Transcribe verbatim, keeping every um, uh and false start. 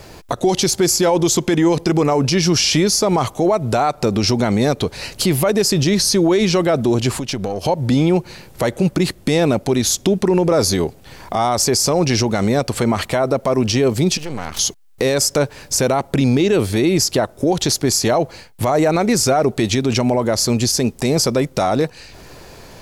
A Corte Especial do Superior Tribunal de Justiça marcou a data do julgamento que vai decidir se o ex-jogador de futebol Robinho vai cumprir pena por estupro no Brasil. A sessão de julgamento foi marcada para o dia vinte de março. Esta será a primeira vez que a Corte Especial vai analisar o pedido de homologação de sentença da Itália